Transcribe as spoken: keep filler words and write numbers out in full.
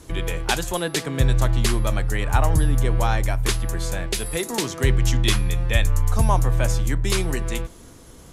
today. I just wanted to come in and talk to you about my grade. I don't really get why I got fifty percent. The paper was great, but you didn't indent. Come on, professor, you're being ridiculous.